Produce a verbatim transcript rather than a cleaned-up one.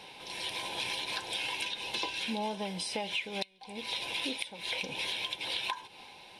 more than saturated, it's okay.